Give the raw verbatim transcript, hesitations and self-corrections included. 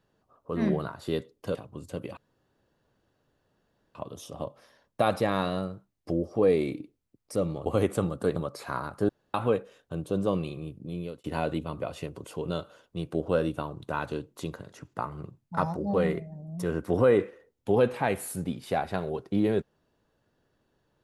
或者我哪些特长不是特别好的时候，大家不会这么不会这么对那么差，就是他会很尊重你，你你有其他的地方表现不错，那你不会的地方，我们大家就尽可能去帮你，他不会、哦、就是不会不会太私底下，像我因为